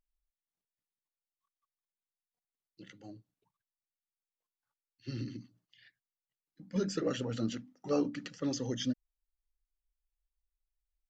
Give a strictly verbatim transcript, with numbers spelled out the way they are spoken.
Muito bom. Por que você gosta bastante? Qual, o que que foi na sua rotina?